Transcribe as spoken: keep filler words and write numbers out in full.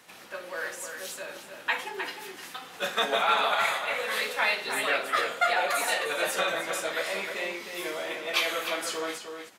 the worst for so. I can't believe it. Wow. I literally try and just like, yeah, we did. That's something, but anything, you know, any, any other fun stories? stories?